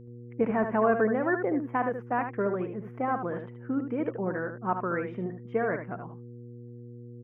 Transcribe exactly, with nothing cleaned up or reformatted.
It has, however, never been satisfactorily established who did order Operation Jericho.